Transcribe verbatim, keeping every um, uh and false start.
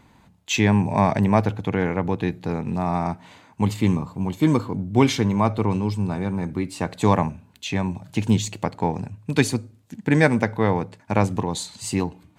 чем аниматор, который работает на мультфильмах. В мультфильмах больше аниматору нужно, наверное, быть актером, чем технически подкованным. Ну, то есть вот примерно такой вот разброс сил.